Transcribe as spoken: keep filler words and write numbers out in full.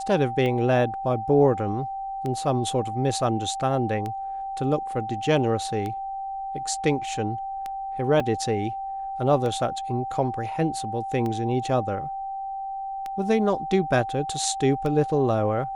instead of being led by boredom and some sort of misunderstanding to look for degeneracy, extinction, heredity, and other such incomprehensible things in each other? Would they not do better to stoop a little lower